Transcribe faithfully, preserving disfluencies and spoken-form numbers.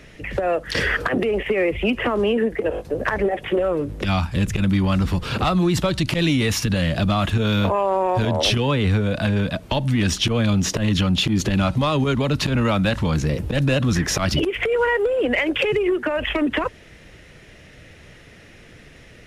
So I'm being serious. You tell me who's going to... I'd love to know. Yeah, it's going to be wonderful. Um, we spoke to Kelly yesterday about her oh. her joy, her uh, obvious joy on stage on Tuesday night. My word, what a turnaround that was, eh? That, that was exciting. You see what I mean? And Kelly, who goes from top